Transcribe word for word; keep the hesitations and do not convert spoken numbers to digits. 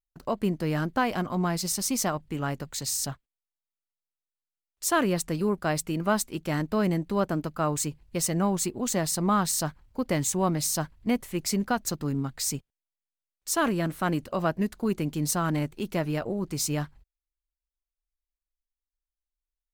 opintojaan Tai'an-omaisessa sisäoppilaitoksessa. Sarjasta julkaistiin vastikään toinen tuotantokausi ja se nousi useassa maassa, kuten Suomessa, Netflixin katsotuimmaksi. Sarjan fanit ovat nyt kuitenkin saaneet ikäviä uutisia.